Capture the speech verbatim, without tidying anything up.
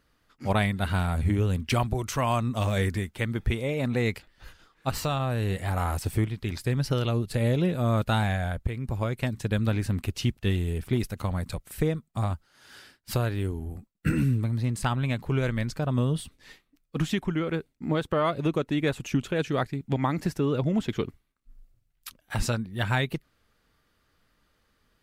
hvor der er en, der har hyret en Jumbotron og et, et kæmpe P A-anlæg. Og så øh, er der selvfølgelig delt stemmesedler ud til alle, og der er penge på højkant til dem, der ligesom kan tippe det flest, der kommer i top fem. Og så er det jo hvad kan man sige, en samling af kulørte mennesker, der mødes. Og du siger kulørte. Må jeg spørge, jeg ved godt, det ikke er så tyve treogtyve-agtigt. Hvor mange til stede er homoseksuelle? Altså, jeg har ikke